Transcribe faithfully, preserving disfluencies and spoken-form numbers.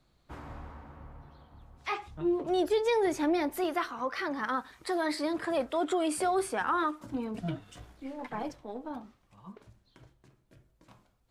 哎，你你去镜子前面自己再好好看看啊！这段时间可得多注意休息啊！哎呀，别我白头发了啊！